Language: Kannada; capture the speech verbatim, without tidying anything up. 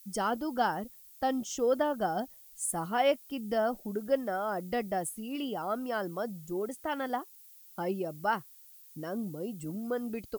ಜಾದೂಗಾರ್ ತನ್ ಷೋದಾಗ ಸಹಾಯಕ್ಕಿದ್ದ ಹುಡುಗನ್ನ ಅಡ್ಡಡ್ಡಾ ಸೀಳಿ ಆಮ್ಯಾಲ್ ಮತ್ ಜೋಡಸ್ತಾನಲಾ ಅಯ್ಯಬ್ಬಾ ನಂಗ್ ಮೈ ಜುಂ ಅನ್ಬಿಟ್ತು.